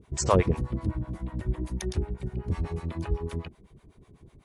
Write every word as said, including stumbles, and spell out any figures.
Zeugen.